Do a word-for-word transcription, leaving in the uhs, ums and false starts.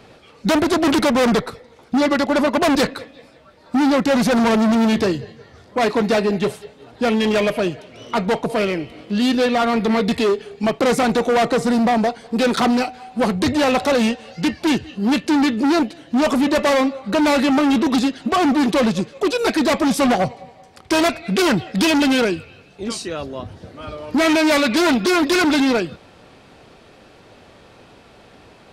dem ba ca buntu kër borom dëkk ñëw ba ko defal ko ba mu njëkk ñu ñëw teeru seen moom yi ñu ngi nii tey waaye kon jaageen jëf yal leen yàlla fay ak bokk fay leen lii lay laa noon dama dikkee ma présenté ko waa kër Serigne Bamba ngeen xam ne wax dëgg yàlla xale yi depuis ñetti nit ñeent ñoo ko fi départoon gannaaw gi mag ñi dugg ci ba am biñ toll ci ku ci nekk jàppale sa loxo te nag gëlëm gëlëm la ñuy rey incha allah ñaan leen yàlla gëlëm gëlëm gëlëm la ñuy rey